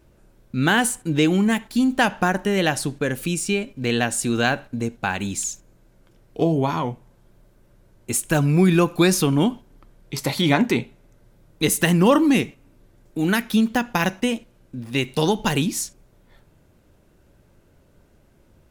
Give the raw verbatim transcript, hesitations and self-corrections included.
Más de una quinta parte de la superficie de la ciudad de París. ¡Oh, wow! Está muy loco eso, ¿no? Está gigante. Está enorme. ¿Una quinta parte de todo París?